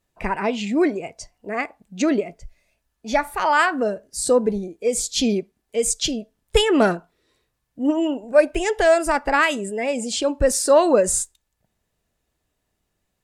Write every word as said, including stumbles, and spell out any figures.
cara, a Juliet, né? Juliet já falava sobre este, este tema oitenta anos atrás, né? Existiam pessoas